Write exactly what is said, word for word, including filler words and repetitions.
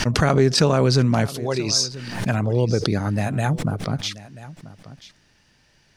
probably until I was in my forties, and I'm a little bit beyond that now, not much.